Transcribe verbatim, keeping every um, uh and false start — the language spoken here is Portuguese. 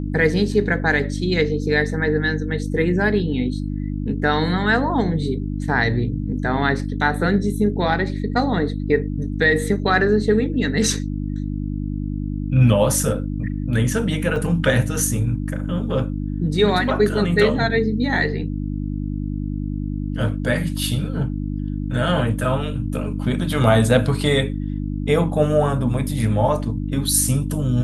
Para a gente ir para Paraty, a gente gasta mais ou menos umas três horinhas. Então não é longe, sabe? Então acho que passando de cinco horas que fica longe, porque das cinco horas eu chego em Minas. Nossa, nem sabia que era tão perto assim. Caramba, De muito ônibus são bacana seis então. horas de viagem. É pertinho? Não, então tranquilo demais. É porque eu, como ando muito de moto, eu sinto